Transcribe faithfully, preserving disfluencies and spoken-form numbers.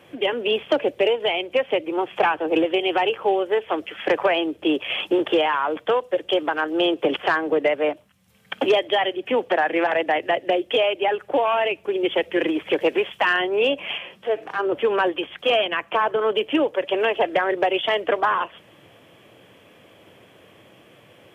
Abbiamo visto che per esempio si è dimostrato che le vene varicose sono più frequenti in chi è alto, perché banalmente il sangue deve viaggiare di più per arrivare dai, dai, dai piedi al cuore, quindi c'è più rischio che ristagni, cioè hanno più mal di schiena, cadono di più perché noi che abbiamo il baricentro basso